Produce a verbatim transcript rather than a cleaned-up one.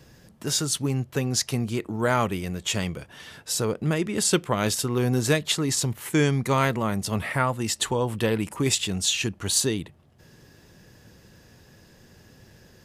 This is when things can get rowdy in the chamber, so it may be a surprise to learn there's actually some firm guidelines on how these twelve daily questions should proceed.